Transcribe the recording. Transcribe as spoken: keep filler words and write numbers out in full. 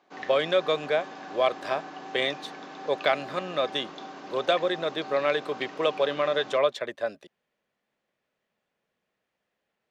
ବୈନଗଙ୍ଗା, ୱାର୍ଧା, ପେଞ୍ଚ ଓ କାହ୍ନନ୍ ନଦୀ ଗୋଦାବରୀ ନଦୀ ପ୍ରଣାଳୀକୁ ବିପୁଳ ପରିମାଣରେ ଜଳ ଛାଡ଼ିଥାନ୍ତି ।